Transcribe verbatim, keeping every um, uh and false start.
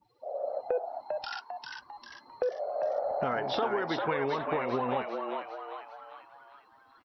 All right, somewhere between one point one one.